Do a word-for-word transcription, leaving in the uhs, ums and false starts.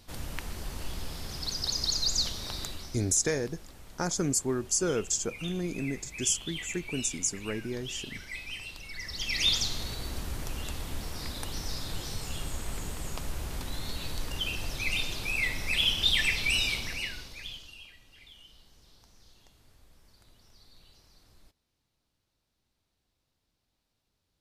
Instead, atoms were observed to only emit discrete frequencies of radiation.